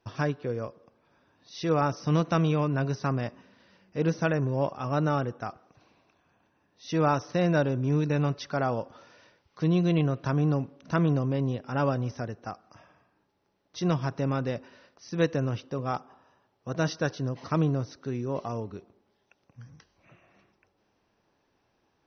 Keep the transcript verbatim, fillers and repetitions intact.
廃墟よ、主はその民を慰め、エルサレムをあがなわれた。主は聖なる御腕の力を国々の民の民の目にあらわにされた。地の果てまですべての人が私たちの神の救いを仰ぐ。